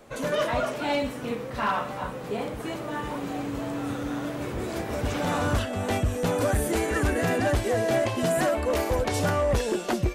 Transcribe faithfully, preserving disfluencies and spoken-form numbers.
I can't give calm. I'm getting married.